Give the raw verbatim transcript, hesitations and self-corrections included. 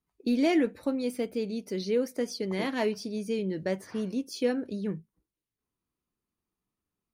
Il est le premier satellite géostationnaire à utiliser une batterie lithium-ion.